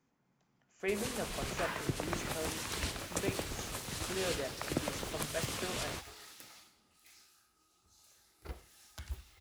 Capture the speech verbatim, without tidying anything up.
Framing the concept in these terms makes clear that it is contextual and